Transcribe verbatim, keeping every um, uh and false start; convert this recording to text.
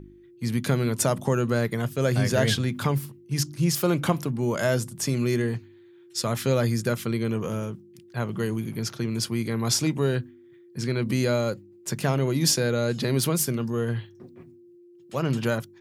He's becoming a top quarterback, and I feel like he's actually comf- he's he's feeling comfortable as the team leader. So I feel like he's definitely gonna uh, have a great week against Cleveland this week. And my sleeper is gonna be uh, to counter what you said, uh, Jameis Winston, number one in the draft.